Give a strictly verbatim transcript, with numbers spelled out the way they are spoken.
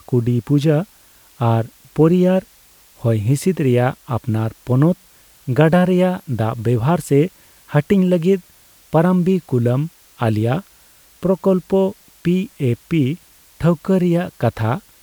ᱠᱩᱰᱤ ᱯᱩᱡᱟᱹ ᱟᱨ ᱯᱚᱨᱤᱭᱟᱨ ᱦᱚᱭᱦᱤᱸᱥᱤᱫᱽ ᱨᱮᱭᱟᱜ ᱟᱯᱱᱟᱨ ᱯᱚᱱᱚᱛ, ᱜᱟᱰᱟ ᱨᱮᱭᱟᱜ ᱫᱟᱜ ᱵᱮᱣᱦᱟᱨ ᱥᱮ ᱦᱟᱹᱴᱤᱧ ᱞᱟᱹᱜᱤᱫ Parambikulam Alia ᱯᱨᱚᱠᱚᱞᱯᱚ (P A P) ᱴᱷᱟᱹᱣᱠᱟᱹ ᱨᱮᱭᱟᱜ ᱠᱟᱛᱷᱟ